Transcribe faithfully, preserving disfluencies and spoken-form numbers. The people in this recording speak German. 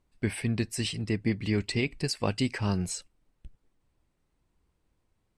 Befindet sich in der Bibliothek des Vatikans.